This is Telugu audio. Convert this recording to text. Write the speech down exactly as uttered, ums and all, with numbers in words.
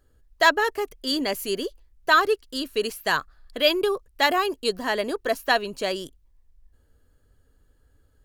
తబాఖత్ ఇ నసీరి, తారిఖ్ ఇ ఫిరిష్తా రెండూ తరైన్ యుద్ధాలను ప్రస్తావించాయి.